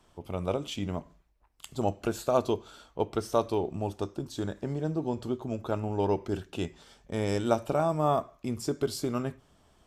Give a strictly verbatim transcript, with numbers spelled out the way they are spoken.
per andare al cinema. Insomma, ho prestato, ho prestato molta attenzione e mi rendo conto che comunque hanno un loro perché. Eh, la trama in sé per sé non è